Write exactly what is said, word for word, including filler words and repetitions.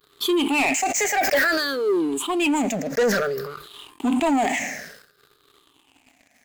신인을 수치스럽게 하는 선임은 좀 못된 사람인 거야. 보통은